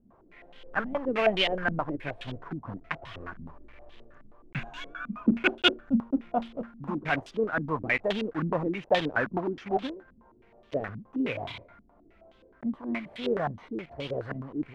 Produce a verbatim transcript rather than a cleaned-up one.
Am Ende wollen die anderen noch etwas vom Kuchen abhaben. Du kannst nun also weiterhin unbehelligt deinen Alkohol schmuggeln? Dank dir. Und von den Fehlern Schildträger seine üblichen